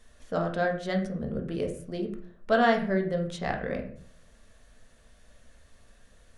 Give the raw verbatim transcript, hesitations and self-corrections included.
Thought our gentlemen would be asleep, but I heard them chattering.